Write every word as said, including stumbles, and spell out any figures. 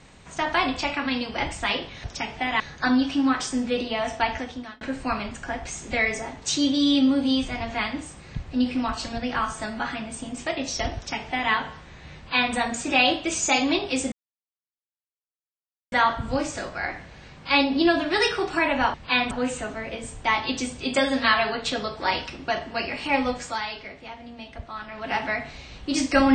Stop by to check out my new website. Check that out. Um, you can watch some videos by clicking on performance clips. There's uh, T V, movies, and events, and you can watch some really awesome behind-the-scenes footage, so check that out. And um, today, this segment is about voiceover. And you know, the really cool part about and voiceover is that it just it doesn't matter what you look like, but what your hair looks like, or if you have any makeup on or whatever. You just go in